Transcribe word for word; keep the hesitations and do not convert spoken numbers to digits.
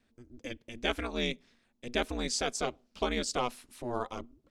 it, it definitely it definitely sets up plenty of stuff for a